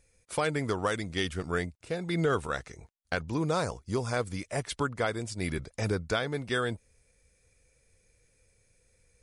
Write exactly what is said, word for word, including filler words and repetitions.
Finding the right engagement ring can be nerve-wracking. At Blue Nile, you'll have the expert guidance needed and a diamond guarantee.